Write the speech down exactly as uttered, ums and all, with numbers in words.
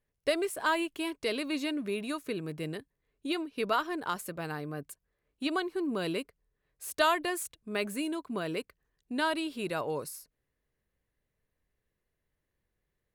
تٔمِس آیہِ کینٛہہ ٹیلی ویژن ویڈیو فلمہٕ دِنہٕ یِم حِباہن آسہٕ بنٲومٕژ، یِمن ہُنٛد مٲلِک سٹارڈسٹ میگزینُک مٲلِک ناری ہیرا اوس۔